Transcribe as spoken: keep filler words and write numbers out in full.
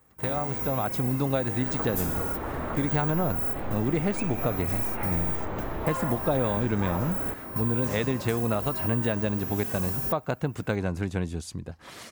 대화하고 싶다면 아침 운동 가야 돼서 일찍 자야 된다. 그렇게 하면은 우리 헬스 못 가게 해. 네. 헬스 못 가요 이러면. 오늘은 애들 재우고 나서 자는지 안 자는지 보겠다는 협박 같은 부탁의 잔소리 전해주셨습니다.